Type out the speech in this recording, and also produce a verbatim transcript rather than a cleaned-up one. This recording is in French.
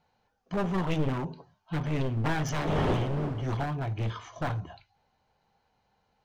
Povorino avait une base aérienne durant la guerre froide.